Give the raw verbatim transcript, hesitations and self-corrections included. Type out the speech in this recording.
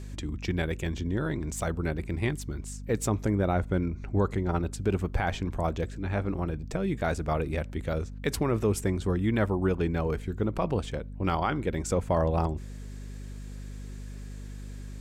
to genetic engineering and cybernetic enhancements. It's something that I've been working on. It's a bit of a passion project, and I haven't wanted to tell you guys about it yet because it's one of those things where you never really know if you're going to publish it. Well, now I'm getting so far along